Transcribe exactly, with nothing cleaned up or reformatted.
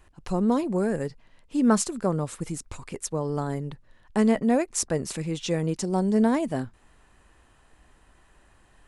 Upon my word, he must have gone off with his pockets well lined, and at no expense for his journey to London either.